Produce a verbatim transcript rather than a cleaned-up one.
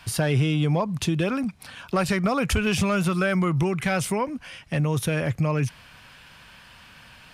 Say here your mob to Diddley. I'd like to acknowledge traditional owners of the land we broadcast from and also acknowledge